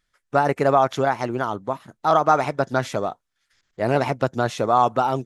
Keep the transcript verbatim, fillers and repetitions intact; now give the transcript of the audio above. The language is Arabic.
بعد كده بقعد شويه حلوين على البحر، اروح بقى بحب اتمشى بقى. يعني انا بحب اتمشى بقى، اقعد بقى